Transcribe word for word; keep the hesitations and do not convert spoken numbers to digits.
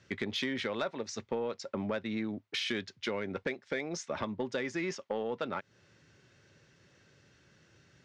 You can choose your level of support and whether you should join the pink things, the humble daisies, or the nice.